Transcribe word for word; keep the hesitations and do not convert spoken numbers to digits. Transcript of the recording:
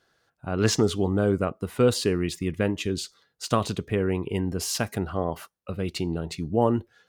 Uh, listeners will know that the first series, The Adventures, started appearing in the second half of eighteen ninety-one,